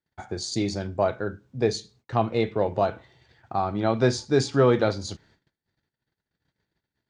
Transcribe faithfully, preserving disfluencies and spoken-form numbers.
this season, but or this come April. But um, you know, this this really doesn't.